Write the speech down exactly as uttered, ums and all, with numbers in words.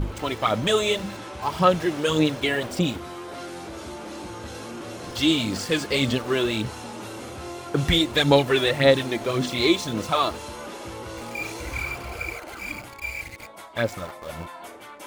twenty-five million, one hundred million guaranteed. Jeez, his agent really beat them over the head in negotiations, huh? That's not funny.